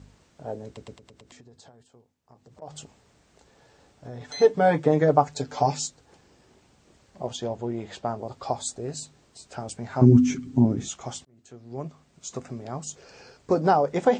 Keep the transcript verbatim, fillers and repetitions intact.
and then to the total at the bottom. Uh, if hit mode again, go back to cost. Obviously I've already explained what a cost is. It tells me how much oh, it's cost me to run stuff in my house. But now if I